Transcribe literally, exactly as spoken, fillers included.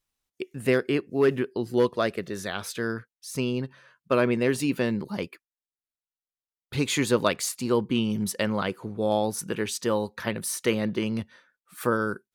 there it would look like a disaster scene. But I mean, there's even like pictures of like steel beams and like walls that are still kind of standing for